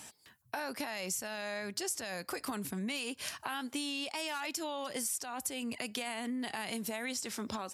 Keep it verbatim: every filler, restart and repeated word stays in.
Okay, so just a quick one from me. Um, the A I tour is starting again uh, in various different parts